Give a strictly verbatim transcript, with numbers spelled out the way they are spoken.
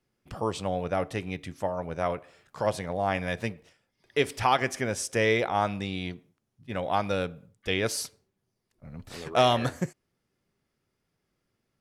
personal, without taking it too far, and without crossing a line. And I think if Toggett's going to stay on the, you know, on the dais, I don't know, um,